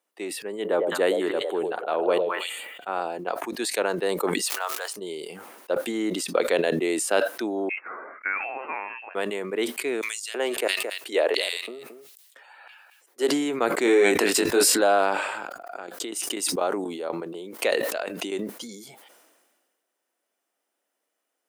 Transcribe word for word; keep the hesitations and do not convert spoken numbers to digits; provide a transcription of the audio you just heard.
kita sebenarnya dah berjaya dah pun nak lawan, uh, nak putuskan rantaian covid sembilan belas ni. Tapi disebabkan ada satu mana mereka menjalankan P R N, jadi maka tercetuslah uh, kes-kes baru yang meningkat tak henti-henti.